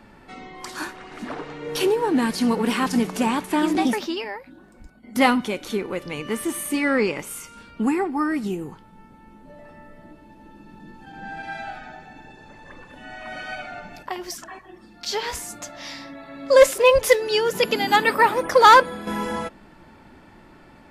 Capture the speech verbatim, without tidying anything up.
Can you imagine what would happen if Dad found me? He's never here. Don't get cute with me. This is serious. Where were you? I was just listening to music in an underground club.